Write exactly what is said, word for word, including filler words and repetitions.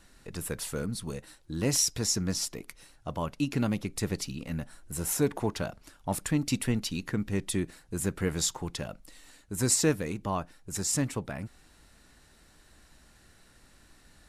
It is that firms were less pessimistic about economic activity in the third quarter of twenty twenty compared to the previous quarter. The survey by the central bank